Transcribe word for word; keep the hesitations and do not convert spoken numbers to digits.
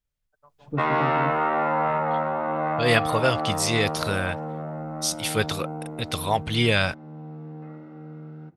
Je sais pas ce que t'en penses. Ouais, il y a un proverbe qui dit être, euh, il faut être, être rempli à,